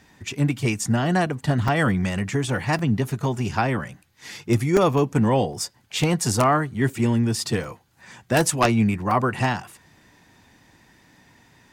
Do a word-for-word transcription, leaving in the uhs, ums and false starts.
Which indicates nine out of ten hiring managers are having difficulty hiring. If you have open roles, chances are you're feeling this too. That's why you need Robert Half.